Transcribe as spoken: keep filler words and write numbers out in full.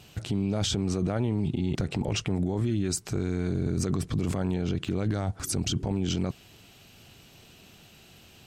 Takim naszym zadaniem i takim oczkiem w głowie jest zagospodarowanie rzeki Lega. Chcę przypomnieć, że na